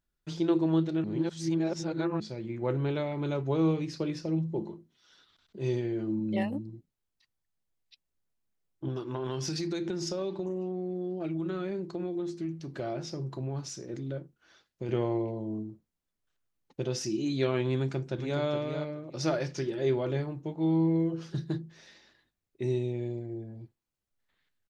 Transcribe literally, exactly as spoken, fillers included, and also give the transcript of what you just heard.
imagino cómo tener niños si me la sacan, o sea, yo igual me la, me la puedo visualizar un poco. Eh, ¿Ya? no, no, no sé si tú has pensado como alguna vez en cómo construir tu casa o en cómo hacerla, pero, pero sí, yo a mí me encantaría, o sea, esto ya igual es un poco, eh,